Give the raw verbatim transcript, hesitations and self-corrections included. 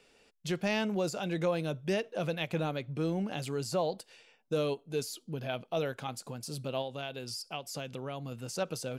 Japan was undergoing a bit of an economic boom as a result, though this would have other consequences, but all that is outside the realm of this episode.